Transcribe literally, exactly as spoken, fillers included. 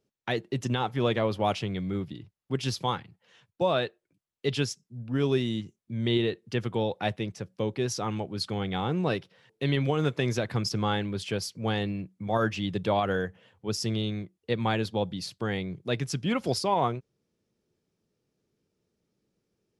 I it did not feel like I was watching a movie, which is fine. But it just really made it difficult, I think, to focus on what was going on. Like, I mean, one of the things that comes to mind was just when Margie, the daughter, was singing It Might As Well Be Spring. Like, it's a beautiful song.